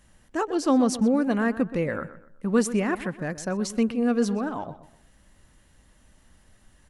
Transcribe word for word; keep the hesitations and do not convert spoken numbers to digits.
That was almost more than I could bear. It was the after effects I was thinking of as well.